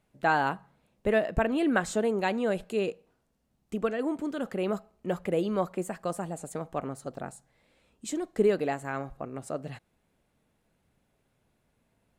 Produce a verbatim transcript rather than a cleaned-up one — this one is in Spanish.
dada. Pero para mí el mayor engaño es que, tipo, en algún punto nos creímos, nos creímos que esas cosas las hacemos por nosotras. Y yo no creo que las hagamos por nosotras.